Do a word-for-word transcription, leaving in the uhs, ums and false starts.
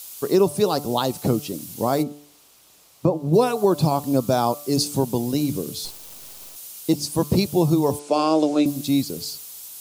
it'll feel like life coaching, right? But what we're talking about is for believers. It's for people who are following Jesus.